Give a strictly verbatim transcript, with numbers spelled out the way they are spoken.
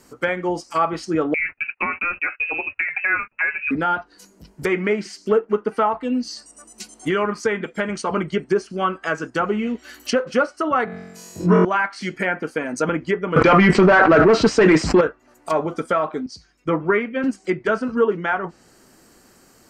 The Bengals, obviously, a not. They may split with the Falcons. You know what I'm saying? Depending. So I'm going to give this one as a W. Just, just to, like, relax you Panther fans. I'm going to give them a W for that. Like, let's just say they split uh, with the Falcons. The Ravens, it doesn't really matter